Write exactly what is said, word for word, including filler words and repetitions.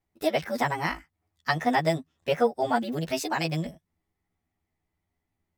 देब्लेटखौ जानाङा। आं खोनादों बेखौ अमा बिबुनिफ्रायसो बानायदोंनो।